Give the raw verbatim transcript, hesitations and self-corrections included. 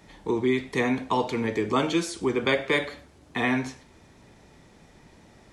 will be ten alternated lunges with a backpack and